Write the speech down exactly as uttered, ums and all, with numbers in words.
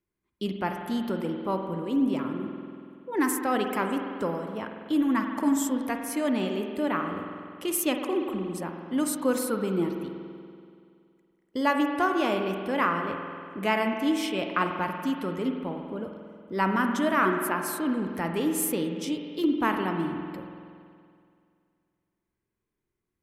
Il Partito del Popolo Indiano, una storica vittoria in una consultazione elettorale che si è conclusa lo scorso venerdì. La vittoria elettorale garantisce al Partito del Popolo la maggioranza assoluta dei seggi in Parlamento.